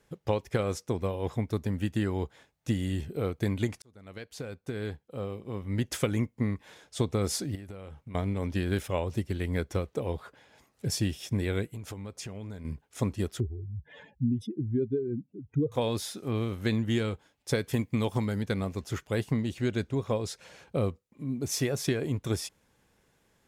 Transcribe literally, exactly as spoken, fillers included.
Podcast oder auch unter dem Video die äh, den Link zu deiner Webseite äh, mit verlinken, sodass jeder Mann und jede Frau die Gelegenheit hat, auch sich nähere Informationen von dir zu holen. Mich würde durchaus, äh, wenn wir Zeit finden, noch einmal miteinander zu sprechen, mich würde durchaus äh, sehr, sehr interessieren,